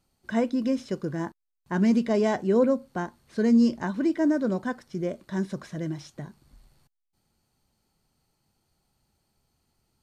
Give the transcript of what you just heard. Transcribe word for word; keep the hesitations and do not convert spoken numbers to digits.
皆既月食がアメリカやヨーロッパ、それにアフリカなどの各地で観測されました。